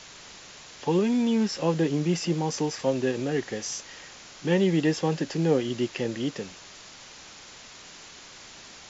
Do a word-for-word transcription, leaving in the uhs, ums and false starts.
Following news of the invasive mussels from the Americas, many readers wanted to know if they can be eaten.